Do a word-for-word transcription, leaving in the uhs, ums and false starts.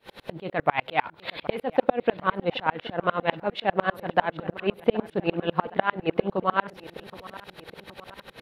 यज्ञ करवाया गया। इस अवसर पर प्रधान विशाल शर्मा, वैभव शर्मा, सरदार गुरप्रीत सिंह, सुनील मल्होत्रा, नितिन कुमार